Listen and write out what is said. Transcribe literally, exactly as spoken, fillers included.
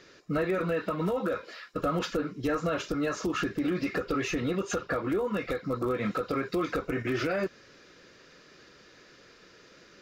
Наверное, это много, потому что я знаю, что меня слушают и люди, которые еще не воцерковленные, как мы говорим, которые только приближают